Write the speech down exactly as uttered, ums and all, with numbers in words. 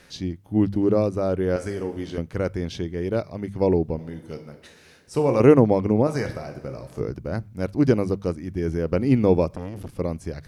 kultúra, zárja az Zero Vision kreténségeire, amik valóban működnek. Szóval a Renault Magnum azért állt bele a földbe, mert ugyanazok az idézőjelben innovatív, a franciák